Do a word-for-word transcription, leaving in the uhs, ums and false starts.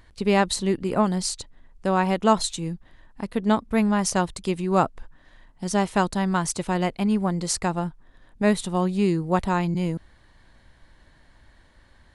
To be absolutely honest, though I had lost you, I could not bring myself to give you up, as I felt I must if I let any one discover, most of all you, what I knew.